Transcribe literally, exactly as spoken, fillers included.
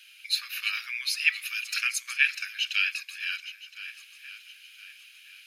Das Verfahren muss ebenfalls transparenter gestaltet werden.